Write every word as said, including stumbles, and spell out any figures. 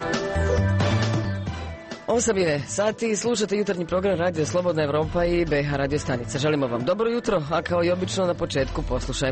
osam je sati, slušate jutarnji program Radio Slobodna Evropa i B H radio stanica. Želimo vam dobro jutro, a kao i obično na početku poslušajmo